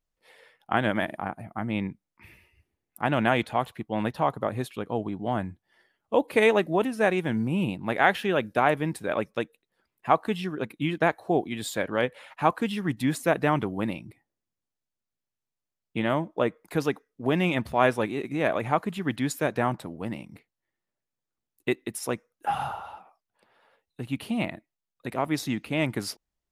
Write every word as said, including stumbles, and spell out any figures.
I know, man. I, I mean, I know now you talk to people and they talk about history like, oh, we won. Okay, like what does that even mean? Like actually like dive into that. Like like how could you like you that quote you just said, right? How could you reduce that down to winning? You know, like because like winning implies like yeah, like how could you reduce that down to winning? It it's like uh, like you can't. Like obviously you can because